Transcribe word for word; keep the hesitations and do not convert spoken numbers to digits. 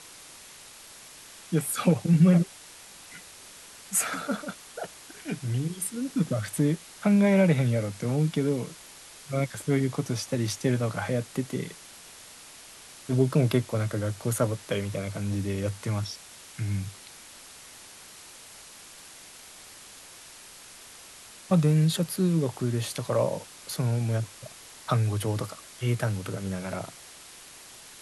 いや、そう、ほんまに。そう、ミニスンとか普通考えられへんやろって思うけど、なんかそういうことしたりしてるのが流行ってて、で僕も結構なんか学校サボったりみたいな感じでやってました。うん。まあ、電車通学でしたから、その、もうやっぱ単語帳とか、英単語とか見ながら、